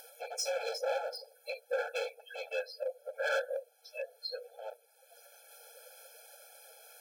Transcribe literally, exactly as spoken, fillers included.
You can say this as a third day between this of America and Civil War.